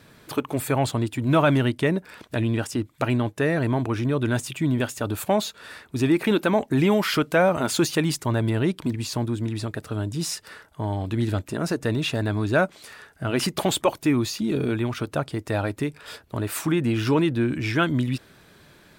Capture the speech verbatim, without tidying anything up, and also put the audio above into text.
de conférence en études nord-américaines à l'Université Paris-Nanterre et membre junior de l'Institut universitaire de France. Vous avez écrit notamment Léon Chautard, un socialiste en Amérique, mille huit cent douze à mille huit cent quatre-vingt-dix, en deux mille vingt et un, cette année, chez Anna Mosa. Un récit transporté aussi, euh, Léon Chautard qui a été arrêté dans les foulées des journées de juin mille huit cent